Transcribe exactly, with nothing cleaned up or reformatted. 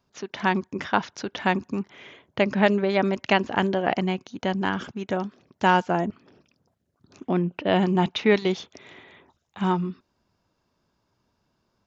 zu tanken, Kraft zu tanken, dann können wir ja mit ganz anderer Energie danach wieder da sein. Und äh, natürlich ähm,